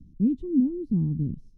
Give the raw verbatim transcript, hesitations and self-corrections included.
Rachel knows all this.